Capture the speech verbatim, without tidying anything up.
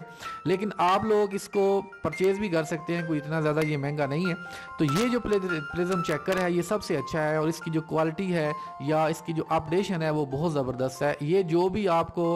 लेकिन आप लोग इसको परचेज़ भी कर सकते हैं, कोई इतना ज़्यादा ये महंगा नहीं है। तो ये जो प्रिज्म चेकर है ये सबसे अच्छा है और इसकी जो क्वालिटी है या इसकी जो अपडेशन है वो बहुत ज़बरदस्त है। ये जो भी आपको